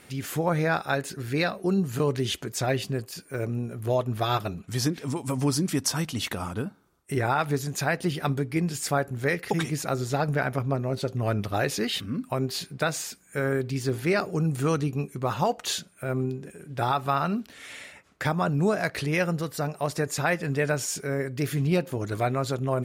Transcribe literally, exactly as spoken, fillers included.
die vorher als wehrunwürdig bezeichnet ähm, worden waren. Wir sind, wo, wo sind wir zeitlich gerade? Ja, wir sind zeitlich am Beginn des Zweiten Weltkrieges, okay. Also sagen wir einfach mal neunzehnhundertneununddreißig. Mhm. Und dass äh, diese Wehrunwürdigen überhaupt ähm, da waren, kann man nur erklären sozusagen aus der Zeit, in der das äh, definiert wurde. Weil neunzehnhundertneununddreißig